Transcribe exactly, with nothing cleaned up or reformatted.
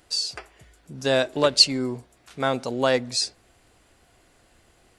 that lets you mount the legs